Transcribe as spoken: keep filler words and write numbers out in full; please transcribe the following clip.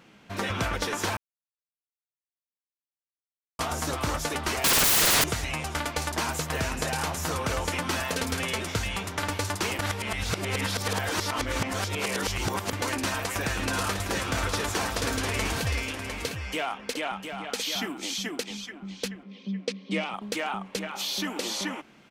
Yeah, yeah, yeah, shoot, shoot, yeah, yeah, yeah, shoot, shoot.